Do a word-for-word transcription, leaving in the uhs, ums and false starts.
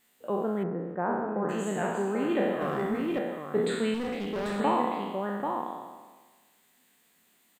openly discussed or even agreed upon between the people involved.